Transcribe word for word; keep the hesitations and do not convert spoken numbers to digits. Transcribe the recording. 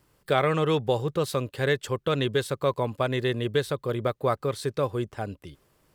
କାରଣରୁ ବହୁତ ସଂଖ୍ୟାରେ ଛୋଟ ନିବେଶକ କମ୍ପାନୀରେ ନିବେଶ କରିବାକୁ ଆକର୍ଷିତ ହୋଇଥାନ୍ତି ।